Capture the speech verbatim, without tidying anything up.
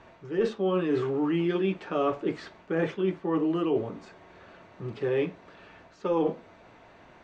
This one is really tough, especially for the little ones. Okay, so